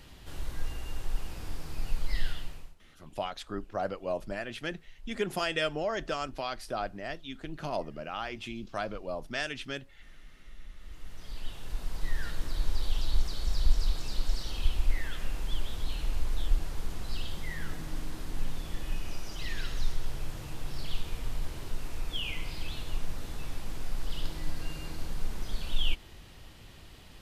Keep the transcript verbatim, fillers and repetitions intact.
From Fox Group Private Wealth Management. You can find out more at don fox dot net. You can call them at I G Private Wealth Management.